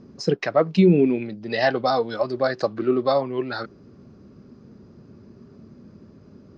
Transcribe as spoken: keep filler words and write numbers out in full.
مصر الكبابجي ونقوم مديناها له بقى ويقعدوا بقى يطبلوا له بقى ونقول له